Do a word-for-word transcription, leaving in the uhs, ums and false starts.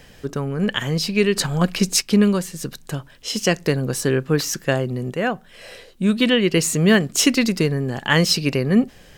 우동은 안식일을 정확히 지키는 것에서부터 시작되는 것을 볼 수가 있는데요. 육 일을 일했으면 칠 일이 되는 날 안식일에는